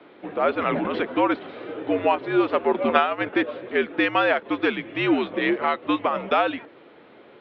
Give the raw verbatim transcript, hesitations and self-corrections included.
en algunos sectores, como ha sido desafortunadamente el tema de actos delictivos, de actos vandálicos.